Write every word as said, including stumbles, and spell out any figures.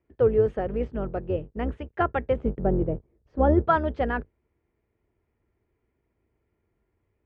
ತೊಳೆಯೋ ಸರ್ವಿಸ್ನವ್ರ ಬಗ್ಗೆ ನಂಗೆ ಸಿಕ್ಕಾಪಟ್ಟೆ ಸಿಟ್ಟು ಬಂದಿದೆ. ಸ್ವಲ್ಪನೂ ಚೆನ್ನಾಗಿ